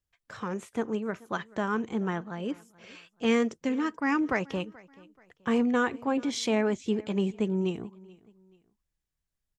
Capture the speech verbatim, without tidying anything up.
constantly reflect on in my life, and they're not groundbreaking. I am not going to share with you anything new.